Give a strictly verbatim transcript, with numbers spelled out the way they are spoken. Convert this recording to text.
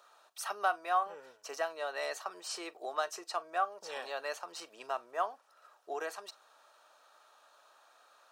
삼만 명, 음. 재작년에 삼십오만 칠천 명, 작년에 예. 삼십이만 명, 올해 삼십